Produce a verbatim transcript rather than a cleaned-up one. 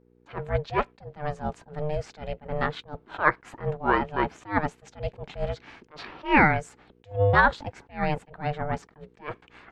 have rejected the results of a new study by the National Parks and Wildlife Service. The study concluded that hares do not experience a greater risk of death